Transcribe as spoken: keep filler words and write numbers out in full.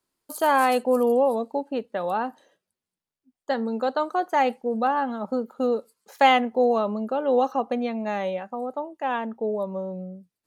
เข้าใจ กูรู้อะว่ากูผิด แต่ว่า แต่มึงก็ต้องเข้าใจกูบ้างอะ คือ คือแฟนกูอะ มึงก็รู้ว่าเขาเป็นยังไงอะ เขาก็ต้องการกูอะมึง